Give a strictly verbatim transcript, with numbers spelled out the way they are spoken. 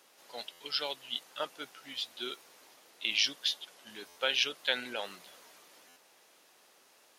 compte aujourd'hui un peu plus de et jouxte le Pajottenland.